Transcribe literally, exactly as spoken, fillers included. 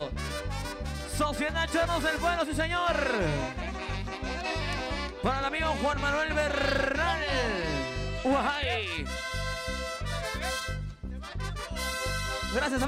Sociedad Chorros del Pueblo, sí señor. Para el amigo Juan Manuel Bernal. Uajay. Gracias.